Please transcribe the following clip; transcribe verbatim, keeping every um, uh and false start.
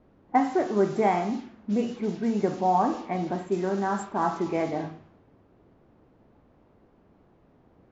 Effort would then make to bring the boy and Barcelona star together.